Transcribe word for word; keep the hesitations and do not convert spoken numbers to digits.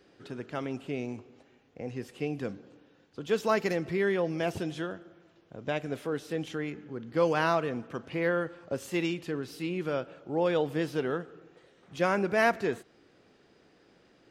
to the coming king and his kingdom. So just like an imperial messenger uh, back in the first century would go out and prepare a city to receive a royal visitor, John the Baptist